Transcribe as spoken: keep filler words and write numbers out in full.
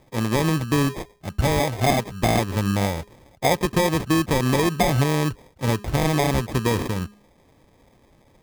in women's boots, apparel, hats, bags, and more. Ultra Curvis boots are made by hand in a time-honored tradition.